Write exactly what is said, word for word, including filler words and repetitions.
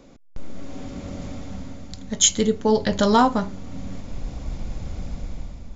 а четыре пол это лава